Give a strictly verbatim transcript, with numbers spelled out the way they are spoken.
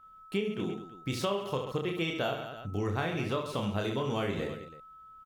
কিন্তু পিছল খটখটীকেইটা বুঢ়াই নিজক চম্ভালিব নোৱাৰিলে